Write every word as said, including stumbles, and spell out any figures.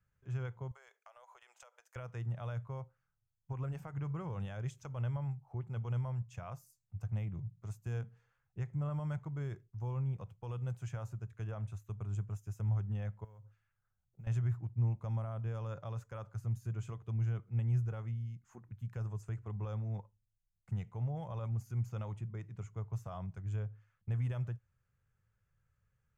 že jakoby, ano, chodím třeba pětkrát týdně, ale jako podle mě fakt dobrovolně. Já když třeba nemám chuť nebo nemám čas, tak nejdu. Prostě jakmile mám jakoby volný odpoledne, což já si teďka dělám často, protože prostě jsem hodně jako, ne že bych utnul kamarády, ale, ale zkrátka jsem si došel k tomu, že není zdravý furt utíkat od svých problémů k někomu, ale musím se naučit být i trošku jako sám, takže nevídám teď